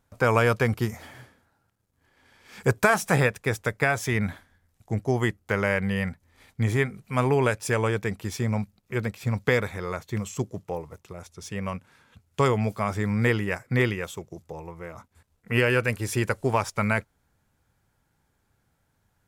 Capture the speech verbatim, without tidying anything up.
Teillä jotenkin, että tästä hetkestä käsin, kun kuvittelee, niin, niin siinä, mä luulen, että siellä on jotenkin, siinä on, jotenkin siinä on perhelästä, siinä on sukupolvet lästä, siinä on, toivon mukaan siinä on neljä, neljä sukupolvea. Ja jotenkin siitä kuvasta näkyy.